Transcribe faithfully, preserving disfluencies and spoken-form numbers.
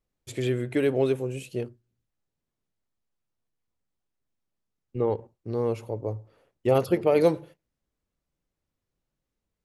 Parce que j'ai vu que les bronzés font du ski, hein. Non, non, je crois pas. Il y a un truc, par exemple.